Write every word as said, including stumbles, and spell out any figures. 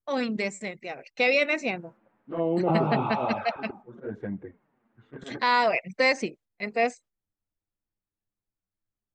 o indecente? A ver, ¿qué viene siendo? No, una respuesta, una respuesta decente. Ah, bueno, entonces sí. Entonces,